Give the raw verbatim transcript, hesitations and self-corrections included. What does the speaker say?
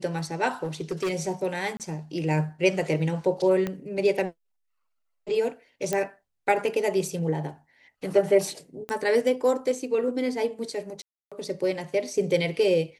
más abajo. Si tú tienes esa zona ancha y la prenda termina un poco inmediatamente inferior, esa parte queda disimulada. Entonces, a través de cortes y volúmenes hay muchas, muchas cosas que se pueden hacer sin tener que,